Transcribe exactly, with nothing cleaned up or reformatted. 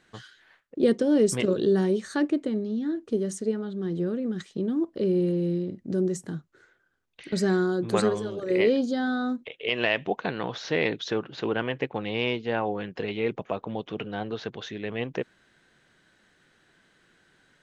Y a todo Me- esto, la hija que tenía, que ya sería más mayor, imagino, eh, ¿dónde está? O sea, ¿tú sabes bueno, algo de ella? en la época no sé, seg- seguramente con ella o entre ella y el papá como turnándose posiblemente.